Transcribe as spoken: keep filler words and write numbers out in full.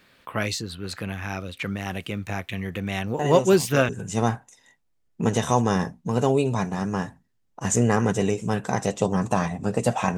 crisis was going to have a dramatic impact on your demand. What ใช่ what เราสอ was งตัว the อื่นใช่ป่ะมันจะเข้ามา มันก็ต้องวิ่งผ่านน้ำมา อ่ะซึ่งน้ำมันจะลึก มันก็อาจจะจมน้ำตาย มันก็จะผ่าน